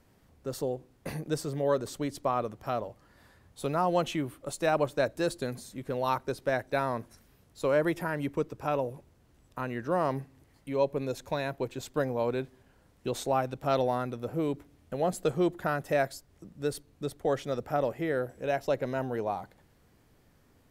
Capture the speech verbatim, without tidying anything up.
This will, this is more of the sweet spot of the pedal. So now once you've established that distance, you can lock this back down. So every time you put the pedal on your drum, you open this clamp, which is spring-loaded. You'll slide the pedal onto the hoop, and once the hoop contacts this, this portion of the pedal here, it acts like a memory lock.